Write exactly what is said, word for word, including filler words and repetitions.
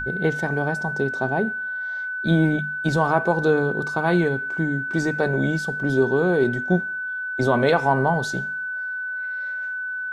et, et faire le reste en télétravail, ils, ils ont un rapport de- au travail euh, plus, plus épanoui, ils sont plus heureux et du coup, ils ont un meilleur rendement aussi.